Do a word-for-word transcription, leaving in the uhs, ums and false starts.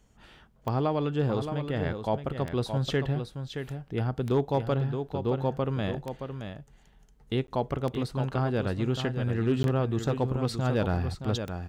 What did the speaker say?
पहला वाला जो है उसमें क्या है, कॉपर का प्लस वन स्टेट है, तो यहाँ पे दो कॉपर है, दो कॉपर में कॉपर में एक कॉपर का प्लस वन कहा जा रहा है, जीरो स्टेट में रिड्यूस हो रहा है, दूसरा कॉपर प्लस कहा जा रहा है, प्लस जा रहा है,